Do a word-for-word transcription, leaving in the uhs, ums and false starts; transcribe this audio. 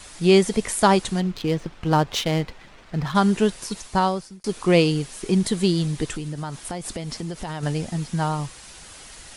years of excitement, years of bloodshed, and hundreds of thousands of graves intervene between the months I spent in the family and now.